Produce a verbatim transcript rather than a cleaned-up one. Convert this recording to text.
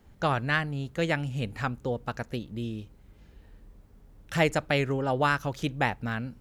ก่อนหน้านี้ก็ยังเห็นทำตัวปกติดีใครจะไปรู้ละว่าเขาคิดแบบนั้น